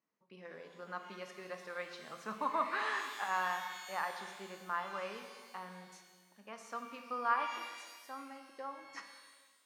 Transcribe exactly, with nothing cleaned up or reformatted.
be her. It will not be as good as the original. So uh, yeah, I just did it my way, and I guess some people like it, some maybe don't.